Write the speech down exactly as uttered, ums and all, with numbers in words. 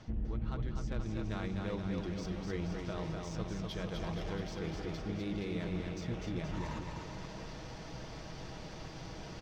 one hundred seventy-nine millimeters of rain fell in southern Jeddah on Thursday between eight a m and two p m